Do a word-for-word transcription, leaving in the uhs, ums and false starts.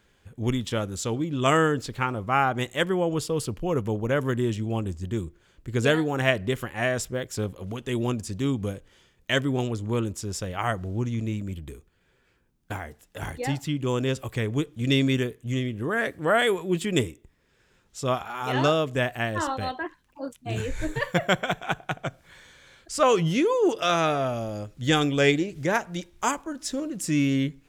with each other. So we learned to kind of vibe, and everyone was so supportive of whatever it is you wanted to do, because yeah. everyone had different aspects of, of what they wanted to do, but everyone was willing to say, all right, well, what do you need me to do? All right, all right, yeah. T T doing this. Okay, what you need me to, you need me to direct, right? What, what you need? So I yep. love that aspect. Oh, that's okay. So you, uh, young lady, got the opportunity